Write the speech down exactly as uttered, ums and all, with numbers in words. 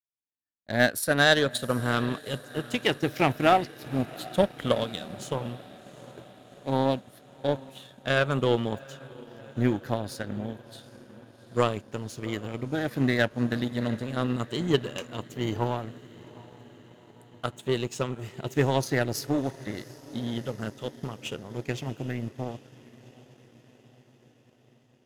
Eh, sen är det ju också de här, jag, jag tycker att det är framförallt mot topplagen som, och, och även då mot Newcastle, mot Brighton och så vidare. Och då börjar jag fundera på om det ligger någonting annat i det, att vi har att vi liksom, att vi har så jävla svårt i, i de här toppmatcherna. Och då kanske man kommer in på